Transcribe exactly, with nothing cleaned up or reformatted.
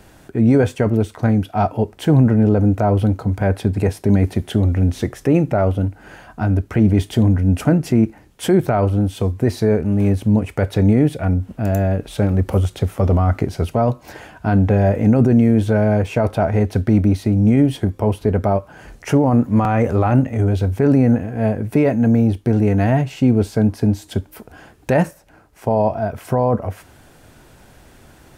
U S jobless claims are up two hundred eleven thousand compared to the estimated two hundred sixteen thousand and the previous two hundred twenty-two thousand. So this certainly is much better news, and uh, certainly positive for the markets as well. And uh, in other news, uh, shout out here to B B C News, who posted about Truong My Lan, who is a billion, uh, Vietnamese billionaire. She was sentenced to death for uh, fraud of